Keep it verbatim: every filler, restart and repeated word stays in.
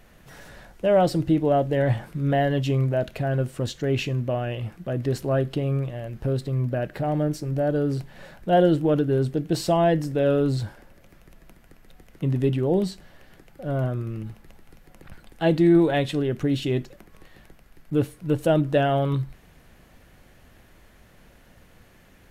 There are some people out there managing that kind of frustration by by disliking and posting bad comments, and that is that is what it is. But besides those individuals, um, I do actually appreciate the the thumb down